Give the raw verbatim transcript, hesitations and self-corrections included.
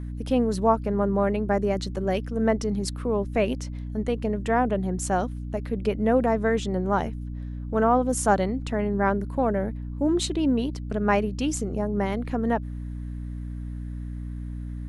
The king was walking one morning by the edge of the lake, lamenting his cruel fate, and thinking of drowning himself, that could get no diversion in life, when all of a sudden, turning round the corner, whom should he meet but a mighty decent young man coming up.